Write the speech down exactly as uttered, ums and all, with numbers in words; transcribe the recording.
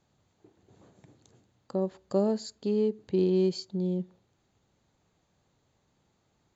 кавказские песни